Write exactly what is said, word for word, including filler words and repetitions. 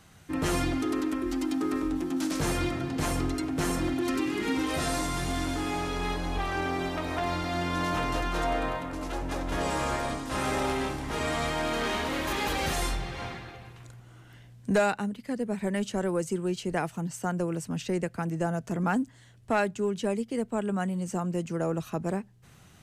د امریکا د بهرنیو چارو وزیر وایي چې د افغانستان د ولسمشرۍ د کاندیدانو ترمن په جوړجاړي کې د پارلماني نظام د جوړولو خبره